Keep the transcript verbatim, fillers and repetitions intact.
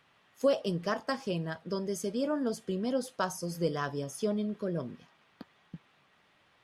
Fue en Cartagena donde se dieron los primeros pasos de la aviación en Colombia.